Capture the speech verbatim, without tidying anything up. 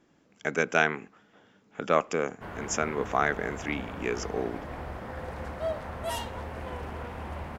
At that time, her daughter and son were five and three years old.